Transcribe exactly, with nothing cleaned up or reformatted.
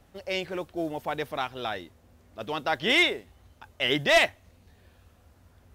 eigenlijk komen van de vraag Lai. Dat want ik hier. Eide.